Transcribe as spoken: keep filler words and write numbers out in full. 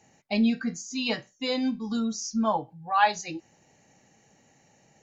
and you could see a thin blue smoke rising